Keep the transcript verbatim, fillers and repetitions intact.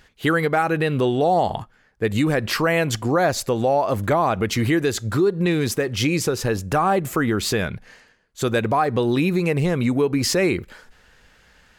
hearing about it in the law, that you had transgressed the law of God, but you hear this good news that Jesus has died for your sin, so that by believing in him, you will be saved.